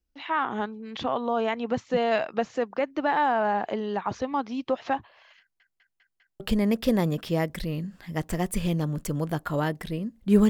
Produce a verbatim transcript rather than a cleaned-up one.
ح- ان شاء الله يعني. بس بس بجد بقى العاصمة دي تحفة. Kinene nanyeki ya green, gatagati hena muti muthaka wa green. Riũa